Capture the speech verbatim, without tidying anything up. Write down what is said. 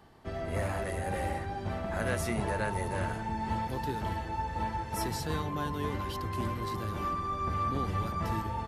やれやれ、話にならねえな。もとより拙者やお前のような人斬りの時代はもう終わっている。